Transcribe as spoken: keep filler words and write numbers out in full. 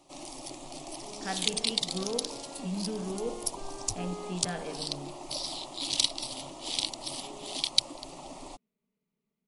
Cardiff Grove, Hindu Road, and Cedar Avenue.